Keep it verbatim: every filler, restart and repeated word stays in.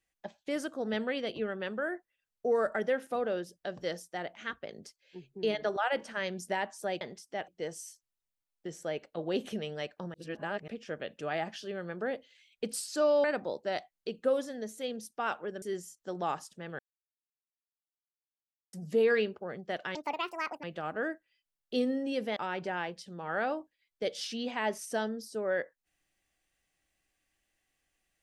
a physical memory that you remember, or are there photos of this that it happened? Mm-hmm. And a lot of times that's like that this this like awakening, like, oh my, there's not a picture of it. Do I actually remember it? It's so incredible that it goes in the same spot where this is the lost memory. It's very important that I photographed a lot with my daughter in the event I die tomorrow, that she has some sort